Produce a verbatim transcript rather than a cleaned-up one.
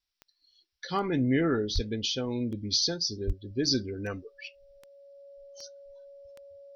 Common mirrors have been shown to be sensitive to visitor numbers.